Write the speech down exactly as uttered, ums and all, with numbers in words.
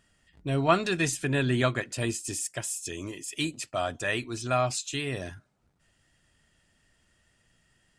No wonder this vanilla yogurt tastes disgusting. Its Eat Bar date was last year.